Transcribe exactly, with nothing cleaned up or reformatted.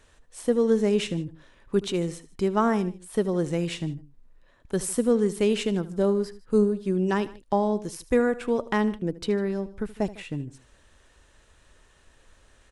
civilization, which is divine civilization, the civilization of those who unite all the spiritual and material perfections.